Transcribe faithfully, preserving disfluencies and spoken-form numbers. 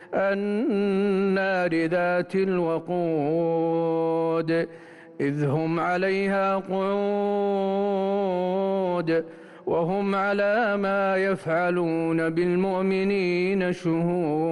النار ذات الوقود إذ هم عليها قعود وهم على ما يفعلون بالمؤمنين شهود.